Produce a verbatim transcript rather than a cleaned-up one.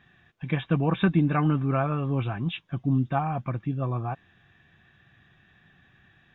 Aquesta borsa tindrà una durada de dos anys, a comptar a partir de la data